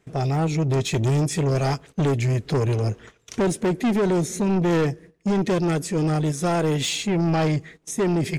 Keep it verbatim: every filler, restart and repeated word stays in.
apanajul decidenților, a legiuitorilor. Perspectivele sunt de internaționalizare și mai semnificative